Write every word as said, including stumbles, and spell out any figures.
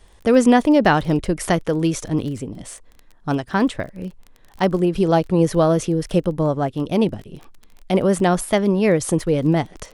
There was nothing about him to excite the least uneasiness. On the contrary, I believe he liked me as well as he was capable of liking anybody, and it was now seven years since we had met.